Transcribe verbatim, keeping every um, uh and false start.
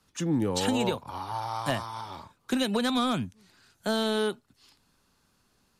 집중력. 창의력. 아. 네. 그러니까 뭐냐면 어,